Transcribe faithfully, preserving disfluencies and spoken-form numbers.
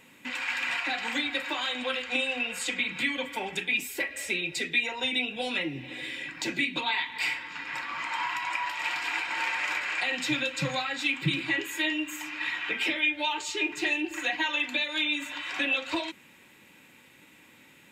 Have redefined what it means to be beautiful, to be sexy, to be a leading woman, to be black. And to the Taraji P. Hensons, the Kerry Washingtons, the Halle Berrys, the Nicole